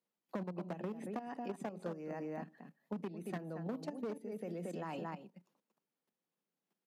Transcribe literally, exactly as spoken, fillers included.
Como guitarrista es autodidacta, utilizando muchas veces el slide.